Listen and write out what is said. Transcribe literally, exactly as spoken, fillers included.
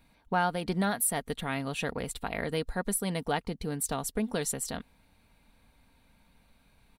While they did not set the Triangle Shirtwaist fire, they purposely neglected to install sprinkler systems.